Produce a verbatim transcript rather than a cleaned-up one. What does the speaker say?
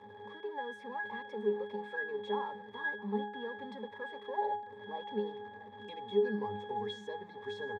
including those who aren't actively looking for a new job, but might be open to the perfect role, like me. In a given month, over seventy percent of